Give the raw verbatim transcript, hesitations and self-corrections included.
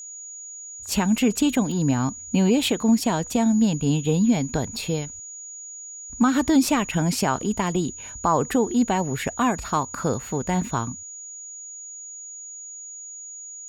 强制接种疫苗，纽约市公校将面临人员短缺。曼哈顿下城小意大利保住一百五十二套可负担房。